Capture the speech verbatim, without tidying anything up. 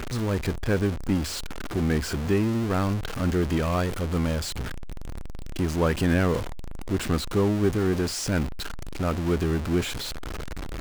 is like a tethered beast who makes a daily round under the eye of the master. He is like an arrow, which must go whither it is sent, not whither it wishes.